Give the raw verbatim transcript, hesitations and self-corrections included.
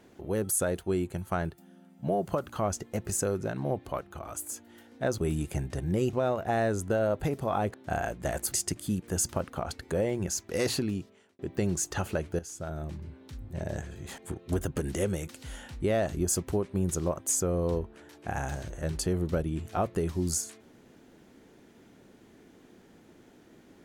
website where you can find more podcast episodes and more podcasts, as where you can donate, well as the PayPal icon. Uh, that's to keep this podcast going, especially with things tough like this, um, uh, with a pandemic. Yeah, your support means a lot. So, uh, and to everybody out there who's